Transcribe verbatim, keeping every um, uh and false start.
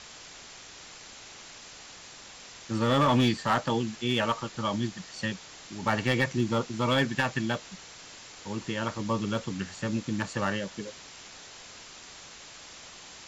زراير قميص، فقعدت اقول ايه علاقه القميص بالحساب. وبعد كده جات لي زر- زراير بتاعه اللابتوب، فقلت ايه علاقه برضه اللابتوب بالحساب، ممكن نحسب عليه او كده.